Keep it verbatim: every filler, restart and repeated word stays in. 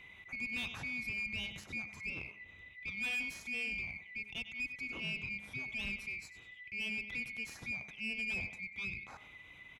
I did not choose a united street today. It ran slowly, with uplifted head and few glances, along the pit of the street, holding out to the bridge.